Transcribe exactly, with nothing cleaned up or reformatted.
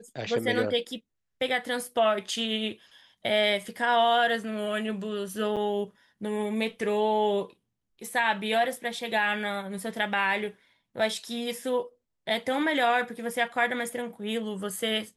Acha você não melhor. ter que pegar transporte, é, ficar horas no ônibus ou no metrô, sabe? Horas para chegar na- no seu trabalho. Eu acho que isso é tão melhor porque você acorda mais tranquilo, você